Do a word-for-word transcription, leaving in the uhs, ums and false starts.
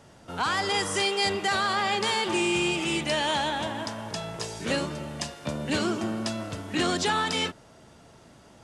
Alle singen deine Lieder. Blue, Blue, Blue Johnny.